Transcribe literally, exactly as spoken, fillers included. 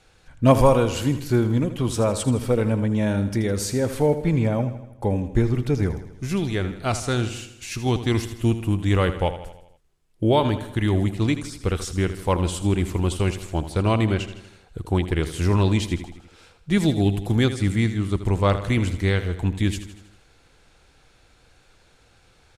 nove horas e vinte minutos à segunda-feira na manhã T S F, a opinião com Pedro Tadeu. Julian Assange chegou a ter o estatuto de herói pop. O homem que criou o Wikileaks para receber de forma segura informações de fontes anónimas com interesse jornalístico, divulgou documentos e vídeos a provar crimes de guerra cometidos